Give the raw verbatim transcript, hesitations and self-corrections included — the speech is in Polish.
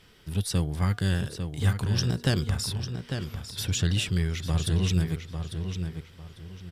Zwrócę uwagę, jak różne tempa są. Słyszeliśmy już bardzo różne